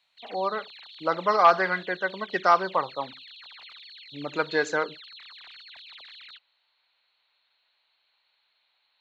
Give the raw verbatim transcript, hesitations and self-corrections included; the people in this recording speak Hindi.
और लगभग आधे घंटे तक मैं किताबें पढ़ता हूँ। मतलब जैसे